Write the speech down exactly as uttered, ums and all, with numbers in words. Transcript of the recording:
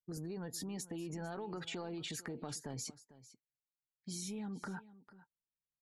сдвинуть с места единорога в человеческой ипостаси. «Земка!»